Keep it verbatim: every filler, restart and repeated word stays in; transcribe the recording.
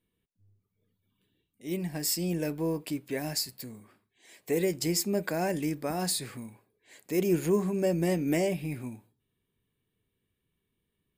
ان حسین لبوں کی پیاس تو، تیرے جسم کا لباس ہوں، تیری روح میں میں میں ہی ہوں۔